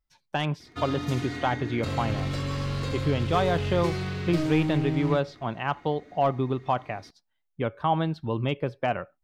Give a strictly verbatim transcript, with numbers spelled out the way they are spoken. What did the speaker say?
Thanks for listening to Strategy of Finance. If you enjoy our show, please rate and review us on Apple or Google Podcasts. Your comments will make us better.